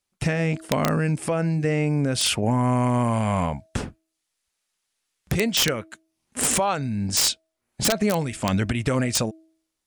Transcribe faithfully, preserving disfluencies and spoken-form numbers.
Tank foreign funding the swamp. Pinchuk funds. He's not the only funder, but he donates a